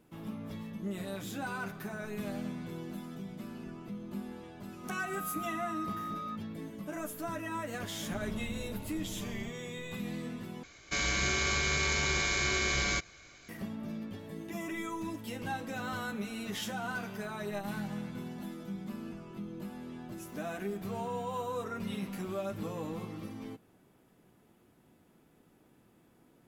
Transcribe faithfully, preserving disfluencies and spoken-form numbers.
Nie żarka je, тает снег, растворяя шаги в тиши. Переулки ногами шаркая, старый дворник во двор.